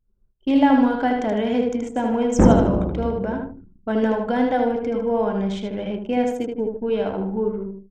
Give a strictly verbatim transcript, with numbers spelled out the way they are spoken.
Kila mwaka tarehe tisa mwezi wa Oktoba, Wanauganda wote huwa wanasherehekea siku kuu ya uhuru.